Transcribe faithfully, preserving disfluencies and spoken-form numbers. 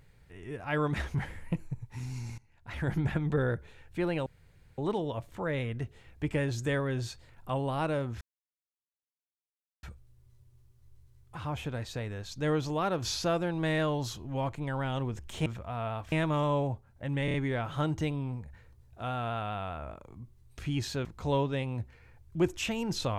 I remember, I remember feeling a, a little afraid because there was a lot of, how should I say this? There was a lot of Southern males walking around with uh, camo and maybe a hunting uh, piece of clothing with chainsaws.